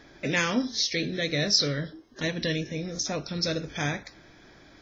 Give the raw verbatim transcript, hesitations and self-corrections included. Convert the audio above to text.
And now, straightened, I guess, or I haven't done anything. That's how it comes out of the pack.